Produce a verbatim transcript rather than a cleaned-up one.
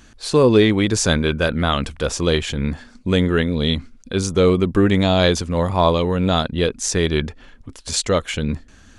Slowly we descended that mount of desolation, lingeringly, as though the brooding eyes of Norhala were not yet sated with destruction.